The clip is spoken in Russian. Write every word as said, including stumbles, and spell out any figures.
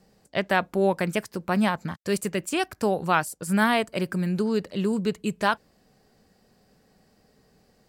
Это по контексту понятно. То есть это те, кто вас знает, рекомендует, любит и так